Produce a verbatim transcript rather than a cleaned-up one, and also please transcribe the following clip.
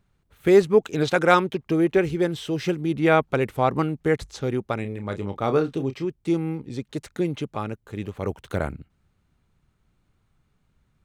فیس بُک، انسٹاگرام تہٕ ٹوِٹر ہِوین سوشل میڈیا پلیٹ فارمَن پٮ۪ٹھ ژھٲرِو پنٕنۍ مدِ مُقابلہٕ تہٕ وٕچھِو تِم زِ کِتھ کٔنۍ چھِ پانہٕ خرید و فروخت کران۔